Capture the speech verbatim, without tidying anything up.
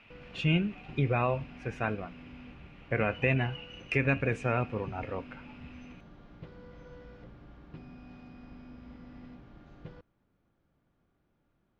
Shin y Bao se salvan, pero Athena queda apresada por una roca.